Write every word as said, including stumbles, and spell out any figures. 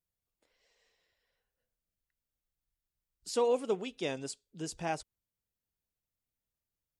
So over the weekend, this this past